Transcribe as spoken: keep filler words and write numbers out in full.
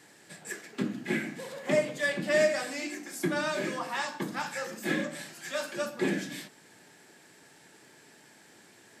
Hey, J K, I need to smell your hat. Hat doesn't do it. It's just us.